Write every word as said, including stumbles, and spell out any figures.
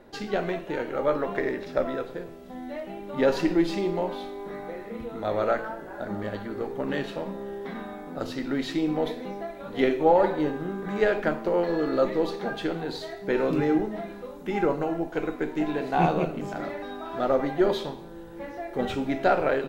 Sencillamente a grabar lo que él sabía hacer. Y así lo hicimos. Mabarak me ayudó con eso. Así lo hicimos. Llegó y en un día cantó las dos canciones, pero de un tiro, no hubo que repetirle nada ni nada. Maravilloso. Con su guitarra él.